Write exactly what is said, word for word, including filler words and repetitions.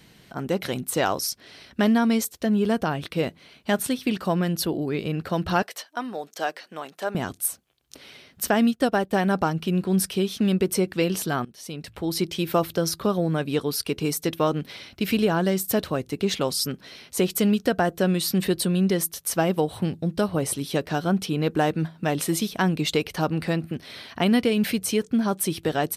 an der Grenze aus. Mein Name ist Daniela Dahlke. Herzlich willkommen zu O E N Kompakt am Montag, neunten März. Zwei Mitarbeiter einer Bank in Gunskirchen im Bezirk Welsland sind positiv auf das Coronavirus getestet worden. Die Filiale ist seit heute geschlossen. sechzehn Mitarbeiter müssen für zumindest zwei Wochen unter häuslicher Quarantäne bleiben, weil sie sich angesteckt haben könnten. Einer der Infizierten hat sich bereits